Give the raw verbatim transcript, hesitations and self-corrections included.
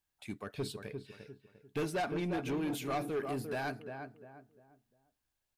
to participate. Does that mean that Julian Strawther is that